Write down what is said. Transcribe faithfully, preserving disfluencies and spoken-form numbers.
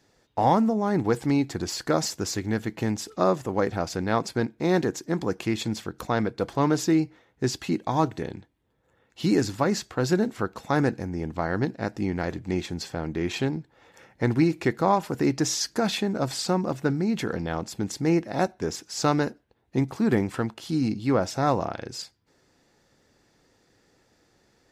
On the line with me to discuss the significance of the White House announcement and its implications for climate diplomacy is Pete Ogden. He is Vice President for Climate and the Environment at the United Nations Foundation, and we kick off with a discussion of some of the major announcements made at this summit, including from key U S allies.